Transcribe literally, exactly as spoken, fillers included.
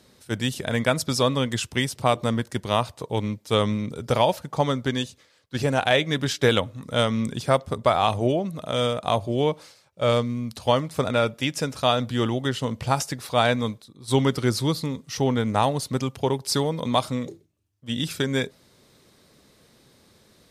für dich einen ganz besonderen Gesprächspartner mitgebracht und ähm, darauf gekommen bin ich durch eine eigene Bestellung. Ähm, ich habe bei Aho, äh, Aho ähm, träumt von einer dezentralen, biologischen und plastikfreien und somit ressourcenschonenden Nahrungsmittelproduktion und machen, wie ich finde,